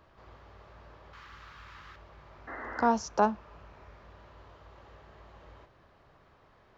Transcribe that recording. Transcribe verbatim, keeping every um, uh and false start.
каста